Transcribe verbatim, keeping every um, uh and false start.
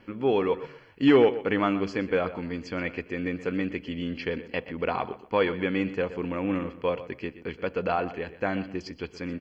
sul volo. Io rimango sempre della convinzione che tendenzialmente chi vince è più bravo. Poi ovviamente la Formula uno è uno sport che rispetto ad altri ha tante situazioni